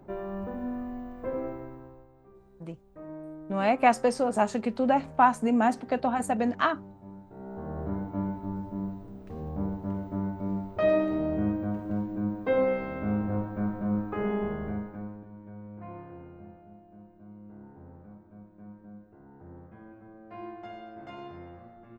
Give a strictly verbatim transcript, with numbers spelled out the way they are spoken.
Não é que as pessoas acham que tudo é fácil demais porque eu estou recebendo... Ah!